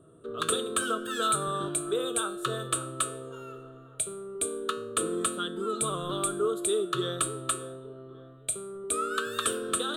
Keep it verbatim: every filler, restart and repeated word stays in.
And when you pull up, pull up, bail and say, you can do more, no stay there.